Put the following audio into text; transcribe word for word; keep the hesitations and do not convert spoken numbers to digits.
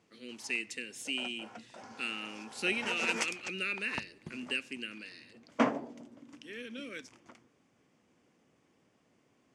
home state of Tennessee. Um, so, you know, I'm, I'm, I'm not mad. I'm definitely not mad. Yeah, no, it's...